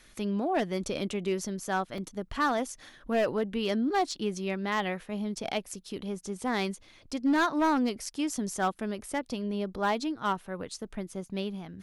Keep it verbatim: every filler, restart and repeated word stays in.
nothing more than to introduce himself into the palace, where it would be a much easier matter for him to execute his designs, did not long excuse himself from accepting the obliging offer which the princess made him.